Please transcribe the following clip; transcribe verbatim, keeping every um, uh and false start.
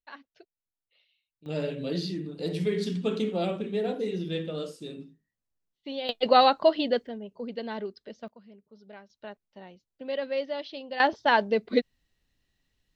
Gato. É, imagino. É divertido pra quem vai a primeira vez ver aquela cena. Sim, é igual a corrida também. Corrida Naruto, o pessoal correndo com os braços pra trás. Primeira vez eu achei engraçado, depois.